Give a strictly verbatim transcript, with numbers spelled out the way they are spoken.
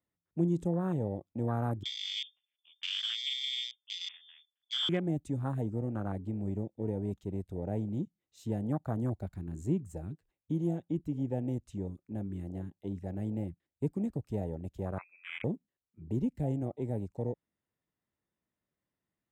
Mũnyito wayo nĩ wa rangi ĩgemetio haha igũrũ na rangi mũirũ ũrĩa wĩkĩrĩtwo raini cia nyoka nyoka kana zigzag iria itigithanĩtio na mĩanya ĩiganaine. Gĩkunĩko kĩayo nĩ kĩa rangi, mbirika ĩno ĩgagĩkorwo